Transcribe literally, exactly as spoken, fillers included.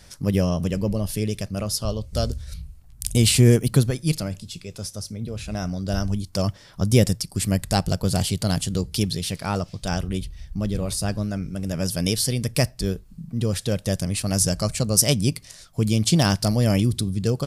vagy a, vagy a gabonaféléket, mert azt hallottad. És így közben írtam egy kicsikét, azt, azt még gyorsan elmondanám, hogy itt a, a dietetikus meg táplálkozási tanácsadó képzések állapotáról így Magyarországon, nem megnevezve név szerint, de kettő gyors történetem is van ezzel kapcsolatban. Az egyik, hogy én csináltam olyan YouTube videókat,